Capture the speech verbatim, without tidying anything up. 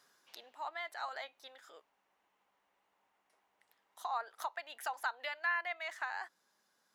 กินพ่อแม่จะเอาอะไรกินคือขอขอเป็นอีก สองสาม เดือนหน้าได้ไหมคะ